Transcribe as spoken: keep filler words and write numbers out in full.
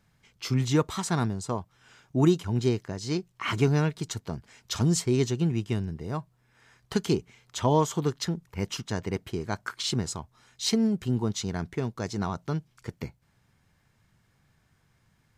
줄지어 파산하면서 우리 경제에까지 악영향을 끼쳤던 전 세계적인 위기였는데요. 특히 저소득층 대출자들의 피해가 극심해서 신빈곤층이란 표현까지 나왔던 그때